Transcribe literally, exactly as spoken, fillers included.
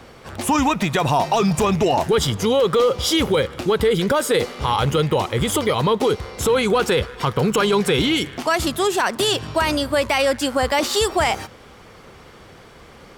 所以我直接下安全带。我是朱二哥，四岁，我体型较小，下安全带会去塑胶阿猫滚，所以我坐学童专用座椅。我是朱小弟，我二岁，大有机会甲四岁。